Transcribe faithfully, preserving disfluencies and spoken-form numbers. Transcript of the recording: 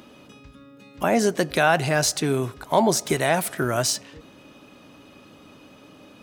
Why is it that God has to almost get after us